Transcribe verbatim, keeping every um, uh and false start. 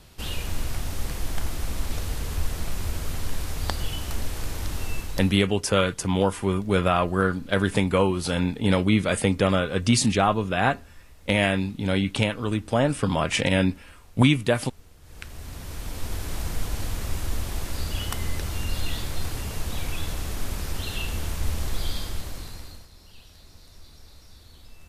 and be able to, to morph with, with uh, where everything goes. And, you know, we've, I think, done a, a decent job of that. And, you know, you can't really plan for much. And we've definitely...